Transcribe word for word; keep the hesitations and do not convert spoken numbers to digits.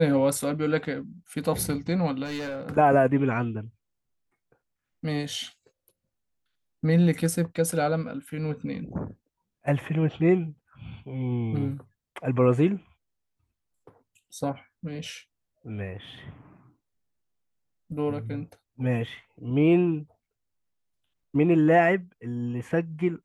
ايه هو السؤال بيقول لك في تفصيلتين ولا هي؟ لا لا، دي من عندنا. ماشي. مين اللي كسب كأس العالم ألفين واثنين؟ ألفين واثنين. مم. امم البرازيل. صح ماشي. ماشي. دورك انت. ماشي. مين مين اللاعب اللي سجل